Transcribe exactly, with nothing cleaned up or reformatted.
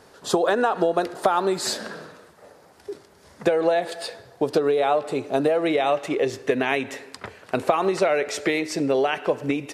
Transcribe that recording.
So in that moment, families, they're left with the reality, and their reality is denied. And families are experiencing the lack of need